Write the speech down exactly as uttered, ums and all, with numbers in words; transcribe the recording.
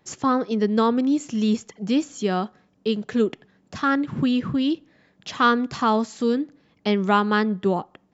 found in the nominees' list this year include Tan Hwee Hwee Cham Tao Soon and Raman Daud